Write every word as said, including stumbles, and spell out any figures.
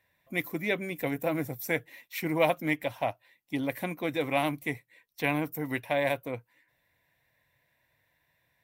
ने खुद ही अपनी कविता में सबसे शुरुआत में कहा कि लखन को जब राम के चरण पे बिठाया तो